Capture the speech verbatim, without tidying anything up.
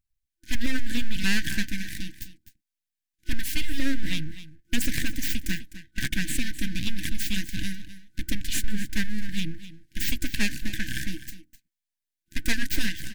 הם לא אומרים מילה אחת אנכית. הם אפילו לא אומרים, לא זוכרות עשיתה, אך כאשר אתם באים לכנסיית העם, אתם תשמעו אותם אומרים, עשית כך וכך חטא. אתה רוצח,